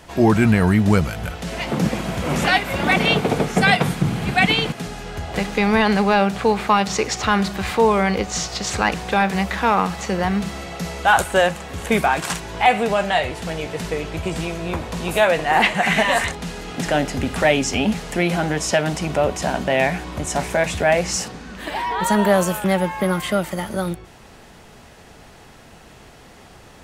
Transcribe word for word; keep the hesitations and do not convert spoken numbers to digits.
ordinary women. Soph, you ready? Soph, you ready? They've been around the world four, five, six times before, and it's just like driving a car to them. That's the poo bag. Everyone knows when you've just pooed because you, you, you go in there. It's going to be crazy. three hundred seventy boats out there. It's our first race. Some girls have never been offshore for that long.